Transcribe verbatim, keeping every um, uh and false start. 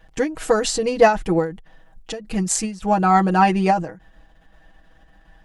Drink first and eat afterward." Judkins seized one arm and I the other.